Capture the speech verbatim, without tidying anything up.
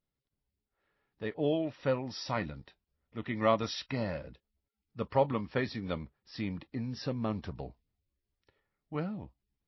They all fell silent, looking rather scared. The problem facing them seemed insurmountable. "Well,"